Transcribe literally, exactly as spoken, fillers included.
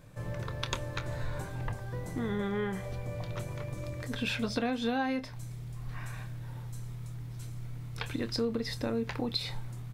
М-м-м. Как же ж раздражает. Придется выбрать второй путь.